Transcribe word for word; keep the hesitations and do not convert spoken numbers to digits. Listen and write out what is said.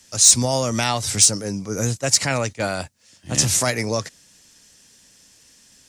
a smaller mouth for some, and that's kind of like a, that's yeah. a frightening look.